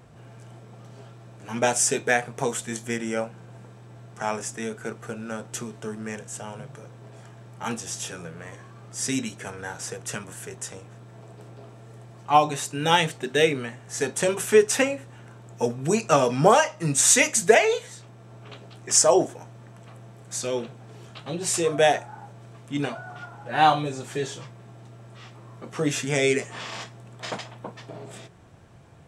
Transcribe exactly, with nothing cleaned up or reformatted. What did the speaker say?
I'm about to sit back and post this video. Probably still could have put another two or three minutes on it, but I'm just chilling, man. C D coming out September fifteenth. August ninth today, man. September fifteenth, a week, a month and six days, it's over. So I'm just sitting back. You know, the album is official. Appreciate it.